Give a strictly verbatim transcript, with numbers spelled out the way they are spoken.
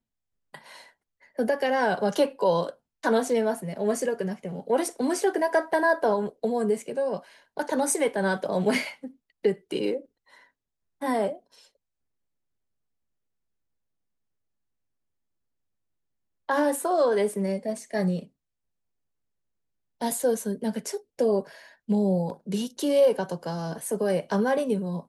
そう、だから、まあ、結構楽しめますね。面白くなくても。おれし面白くなかったなとは思思うんですけど、まあ、楽しめたなとは思えるっていう。はい。ああ、そうですね。確かに。あ、そうそう。なんかちょっと、もう B 級映画とか、すごいあまりにも